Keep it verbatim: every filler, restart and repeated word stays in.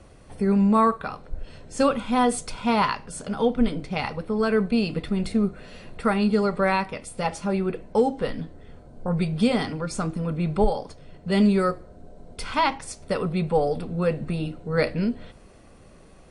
through markup. So it has tags, an opening tag with the letter B between two triangular brackets. That's how you would open or begin, where something would be bold. Then your text that would be bold would be written.